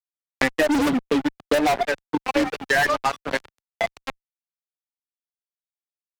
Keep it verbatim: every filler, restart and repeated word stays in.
मतलब